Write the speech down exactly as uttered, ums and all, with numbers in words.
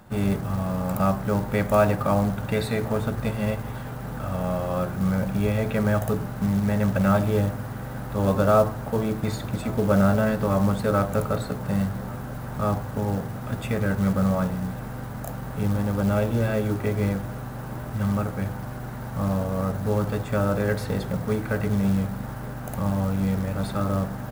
कि आप लोग पेपाल अकाउंट कैसे खोल सकते हैं। और ये है कि मैं ख़ुद मैंने बना लिया है, तो अगर आपको भी किस किसी को बनाना है तो आप मुझसे रब्ता कर सकते हैं, आपको अच्छे रेट में बनवा लेंगे। ये मैंने बना लिया है यूके के नंबर पे और बहुत अच्छा रेट से, इसमें कोई कटिंग नहीं है। और ये मेरा सारा